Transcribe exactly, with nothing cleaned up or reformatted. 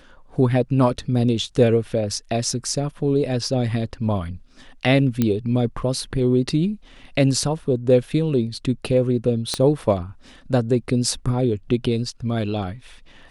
who had not managed their affairs as successfully as I had mine, envied my prosperity and suffered their feelings to carry them so far that they conspired against my life.